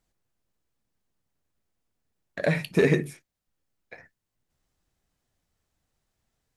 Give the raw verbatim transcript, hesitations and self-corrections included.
اعتقد.